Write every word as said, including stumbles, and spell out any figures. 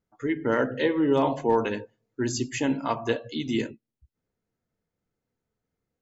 prepared everyone for the reception of the idiom.